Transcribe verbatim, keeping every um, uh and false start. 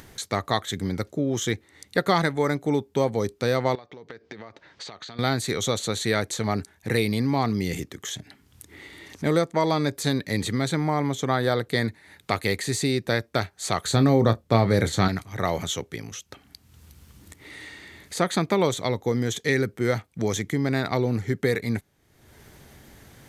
sata kaksikymmentäkuusi ja kahden vuoden kuluttua voittajavallat lopettivat Saksan länsiosassa sijaitsevan Reinin maan miehityksen. Ne olivat vallanneet sen ensimmäisen maailmansodan jälkeen takeeksi siitä, että Saksa noudattaa Versailles rauhansopimusta. Saksan talous alkoi myös elpyä vuosikymmenen alun hyperinflaation